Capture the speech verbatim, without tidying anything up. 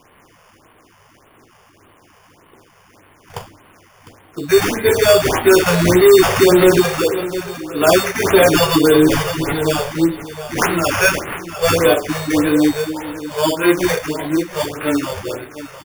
तो बेसिकली आप क्या करेंगे, इसके अंदर जो लाइट की पैदा वगैरह आपकी ऑपरेटिंग काम करना होता है।